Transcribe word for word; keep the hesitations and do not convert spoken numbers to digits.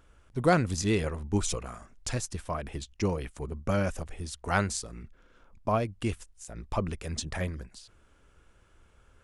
The Grand Vizier of Bussorah testified his joy for the birth of his grandson by gifts and public entertainments.